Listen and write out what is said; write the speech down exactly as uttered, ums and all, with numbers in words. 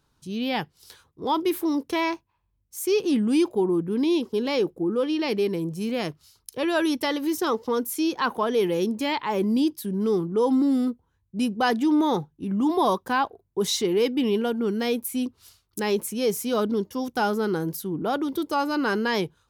Nàìjíríà. Wọ́n bí Fúnkẹ́ sí ìlú Ìkòròdú ní ìpínlẹ̀ Èkó lórílẹ̀-èdè Nàìjíríà. Eré orí tẹlifíṣàn kan tí àkọlé rẹ̀ ń jẹ́ I Need to Know ló mú un di gbajúmọ̀ ìlúmọ̀ọ́ká òṣèrébìnrin lọ́dún nineteen ninety-eight sí ọdún two thousand two. Lọ́dún two thousand nine,